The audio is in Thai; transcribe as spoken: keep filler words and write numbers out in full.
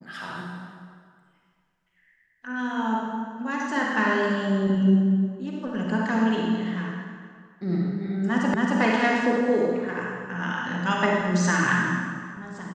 นะคะเอ่อว่าจะไปญี่ปุ่นแล้วก็เกาหลีค่ะอืมน่าจะไปแค่ฟุกุค่ะอ่าแล้วก็ไปปูซานประมาณสาม